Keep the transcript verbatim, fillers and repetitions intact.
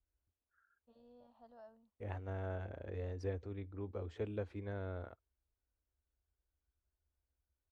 ايه حلو قوي. احنا يعني زي ما تقولي جروب او شله فينا